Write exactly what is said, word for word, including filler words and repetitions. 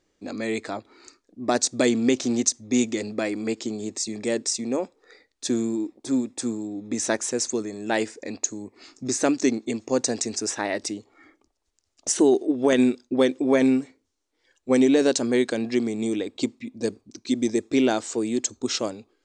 in America, but by making it big and by making it, you get, you know, to to to be successful in life and to be something important in society. So when when when when you let that American dream in you, like keep the keep be the pillar for you to push on,